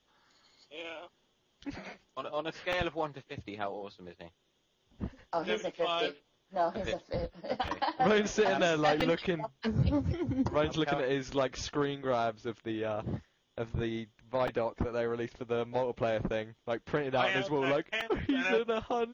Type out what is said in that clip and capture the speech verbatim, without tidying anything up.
Yeah. on, on a scale of one to fifty, how awesome is he? Oh, he's a fifty. No, he's a fifty. Okay. Ryan's sitting there, like, looking... Ryan's looking at his, like, screen grabs of the, uh, of the Vidoc that they released for the multiplayer thing. Like, printed out on his wall, like, he's in a hundred.